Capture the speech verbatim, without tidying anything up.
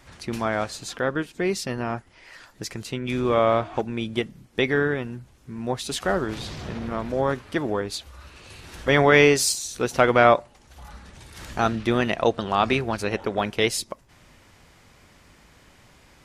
to my uh, subscribers base, and uh, let's continue uh, helping me get bigger and more subscribers and uh, more giveaways. But anyways, let's talk about I'm doing an open lobby once I hit the one K spot.